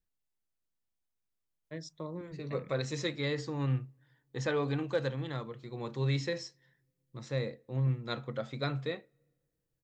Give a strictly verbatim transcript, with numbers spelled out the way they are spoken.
Es todo un Sí, pa- tema. pareciese que es un, es algo que nunca termina, porque como tú dices, no sé, un narcotraficante.